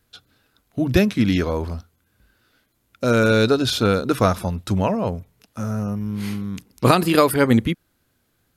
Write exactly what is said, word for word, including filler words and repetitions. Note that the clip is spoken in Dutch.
Hoe denken jullie hierover? Uh, dat is uh, de vraag van Tomorrow. Um... We gaan het hierover hebben in de piep.